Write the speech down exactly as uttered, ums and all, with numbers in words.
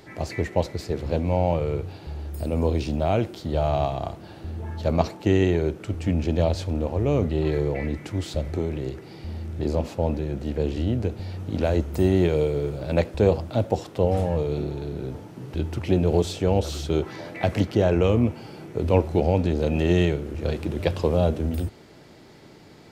Parce que je pense que c'est vraiment euh, un homme original qui a, qui a marqué euh, toute une génération de neurologues et euh, on est tous un peu les, les enfants d'Yves Agide. Il a été euh, un acteur important euh, de toutes les neurosciences euh, appliquées à l'homme euh, dans le courant des années euh, je dirais, de quatre-vingts à deux mille.